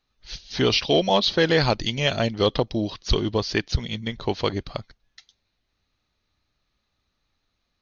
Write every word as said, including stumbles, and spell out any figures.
Für Stromausfälle hat Inge ein Wörterbuch zur Übersetzung in den Koffer gepackt.